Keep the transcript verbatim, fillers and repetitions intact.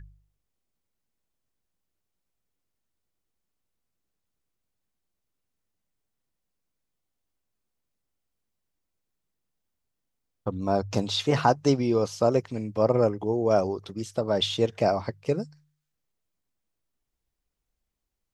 طب ما كانش في حد بيوصلك من بره لجوه او اتوبيس تبع الشركة او حاجة كده؟